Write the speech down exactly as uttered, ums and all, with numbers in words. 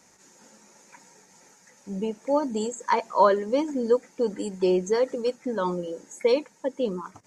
"Before this I always looked to the desert with longing," said Fatima.